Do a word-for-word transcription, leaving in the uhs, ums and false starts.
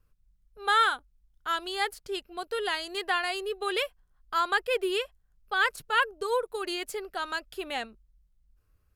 মা, আমি আজ ঠিকমতো লাইনে দাঁড়াইনি বলে আমাকে দিয়ে পাঁচ পাক দৌড় করিয়েছেন কামাক্ষী ম্যাম।